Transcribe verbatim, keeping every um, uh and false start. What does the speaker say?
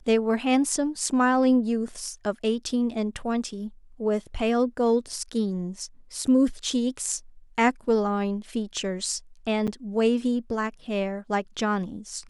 They were handsome, smiling youths of eighteen and twenty, with pale gold skins, smooth cheeks, aquiline features, and wavy black hair like Johnny's.